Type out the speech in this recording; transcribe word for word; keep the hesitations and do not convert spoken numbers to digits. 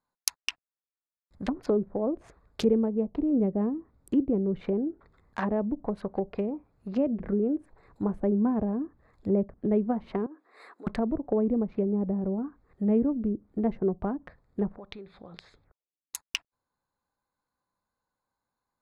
Dawson Falls, Kĩrĩma gĩa Kirinyaga, Indian Ocean, Arabuko Sokoke, Gedi Ruins, Masai Mara, Lake Naivasha, mũtambũrũko wa irĩma cia Nyandarua, Nairobi National Park na fourteen Falls.